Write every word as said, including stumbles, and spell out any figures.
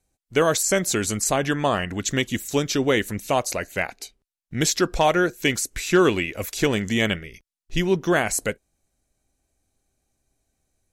There are sensors inside your mind which make you flinch away from thoughts like that. Mister Potter thinks purely of killing the enemy. He will grasp at